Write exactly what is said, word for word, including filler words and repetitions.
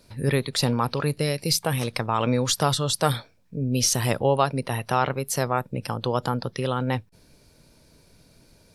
yrityksen maturiteetista, eli valmiustasosta, missä he ovat, mitä he tarvitsevat, mikä on tuotantotilanne.